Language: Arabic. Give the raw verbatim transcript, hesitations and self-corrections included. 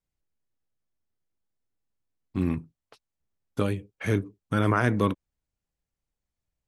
امم. طيب حلو، انا معاك برضه.